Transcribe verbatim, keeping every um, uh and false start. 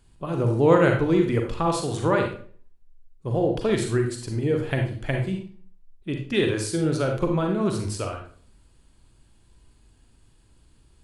By the Lord, I believe the apostle's right. The whole place reeks to me of hanky-panky. It did as soon as I put my nose inside.